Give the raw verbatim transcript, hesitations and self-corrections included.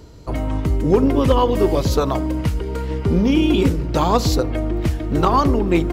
ஒன்பதாவது வசனம், நீ என் தாசன், நான் உன்னை